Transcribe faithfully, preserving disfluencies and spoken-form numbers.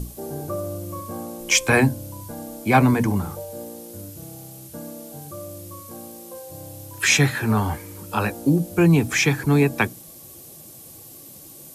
Čte Jan Meduna. Všechno, ale úplně všechno je tak